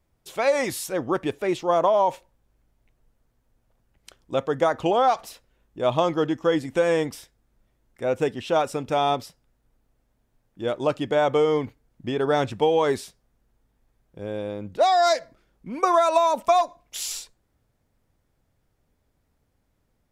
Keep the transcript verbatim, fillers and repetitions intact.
Face. They rip your face right off. Leopard got clapped. Yeah, hunger do crazy things. Gotta take your shot sometimes. Yeah, lucky baboon. Be it around your boys. And all right, move right along, folks.